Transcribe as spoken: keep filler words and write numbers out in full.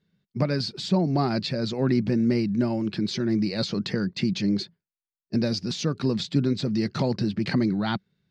But as so much has already been made known concerning the esoteric teachings, and as the circle of students of the occult is becoming rapid,